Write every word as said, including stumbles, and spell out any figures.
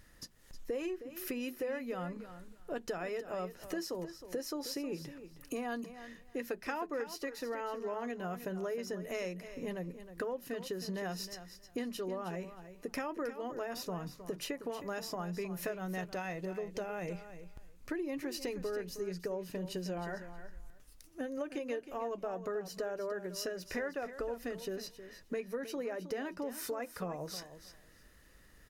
They feed their young a diet of thistle, thistle seed. And if a cowbird sticks around long enough and lays an egg in a goldfinch's nest in July, the cowbird won't last long. The chick won't last long being fed on that diet. It'll die. Pretty interesting birds these goldfinches are. And looking at all about birds dot org, it says paired up goldfinches make virtually identical flight calls.